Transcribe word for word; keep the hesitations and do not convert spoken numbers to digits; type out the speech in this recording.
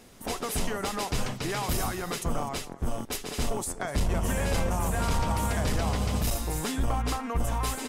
Foot not scared or not. Yeah, yeah, yeah, me to dog. Post, hey, yeah, yeah, yeah. Real bad man no talk.